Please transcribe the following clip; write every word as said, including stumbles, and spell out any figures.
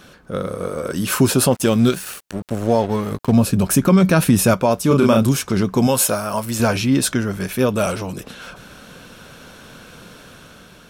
Euh, il faut se sentir neuf pour pouvoir euh, commencer. Donc c'est comme un café, c'est à partir de ma douche que je commence à envisager ce que je vais faire dans la journée.